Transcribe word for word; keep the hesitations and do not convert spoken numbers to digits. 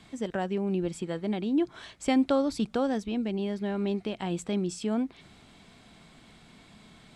del Radio Universidad de Nariño. Sean todos y todas bienvenidos nuevamente a esta emisión